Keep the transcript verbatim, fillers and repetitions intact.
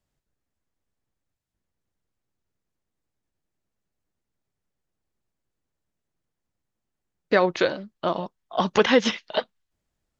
标准，哦哦，不太清。